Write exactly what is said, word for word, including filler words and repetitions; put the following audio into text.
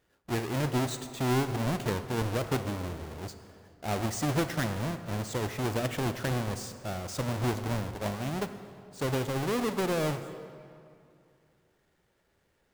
We are introduced to the main character and what her duty is. Uh, we see her training, and so she is actually training this, uh, someone who is going blind. So there's a little bit of